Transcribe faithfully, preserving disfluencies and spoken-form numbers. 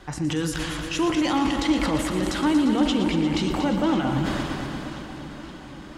Passengers, shortly after takeoff from the tiny lodging community Quebana.